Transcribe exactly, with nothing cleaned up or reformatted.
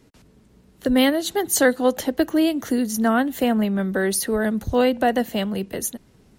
The management circle typically includes non-family members who are employed by the family business.